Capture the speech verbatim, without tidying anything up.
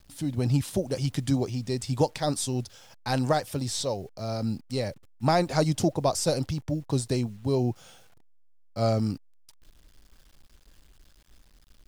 food when he thought that he could do what he did. He got cancelled, and rightfully so. Um, yeah, mind how you talk about certain people, because they will... Um,